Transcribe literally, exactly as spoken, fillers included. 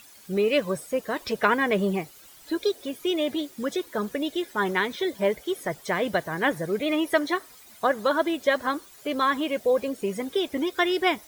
मेरे गुस्से का ठिकाना नहीं है, क्योंकि किसी ने भी मुझे कंपनी की फाइनेंशियल हेल्थ की सच्चाई बताना जरूरी नहीं समझा, और वह भी जब हम तिमाही रिपोर्टिंग सीजन के इतने करीब हैं।